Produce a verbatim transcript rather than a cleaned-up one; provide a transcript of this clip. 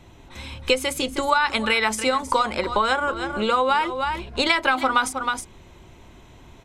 que se sitúa en relación con el poder global y la transformación